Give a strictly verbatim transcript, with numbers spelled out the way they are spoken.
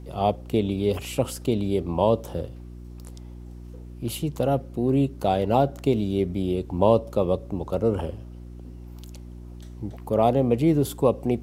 आपके लिए, हर शख्स के लिए मौत है, इसी तरह पूरी कायनात के लिए भी एक मौत का वक्त मुकर्रर है। कुरान मजीद उसको अपनी